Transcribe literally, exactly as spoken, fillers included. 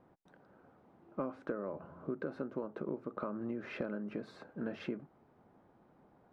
After all, who doesn't want to overcome new challenges and achieve